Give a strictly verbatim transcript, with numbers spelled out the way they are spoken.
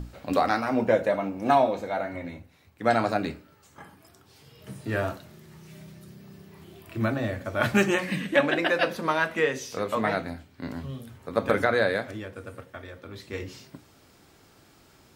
untuk anak-anak muda zaman now sekarang ini. Gimana Mas Andi? Ya gimana ya katanya? Yang penting tetap semangat guys. Tetap semangat okay. ya. Hmm. Tetap berkarya ya. Iya tetap berkarya terus guys.